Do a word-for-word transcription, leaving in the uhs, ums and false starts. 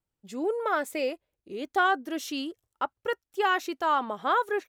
जून् मासे एतादृशी अप्रत्याशिता महावृष्टिः!